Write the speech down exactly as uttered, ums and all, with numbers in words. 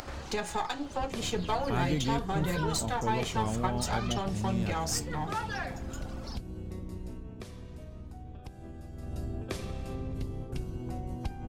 Der verantwortliche Bauleiter war der Österreicher Franz Anton von Gerstner.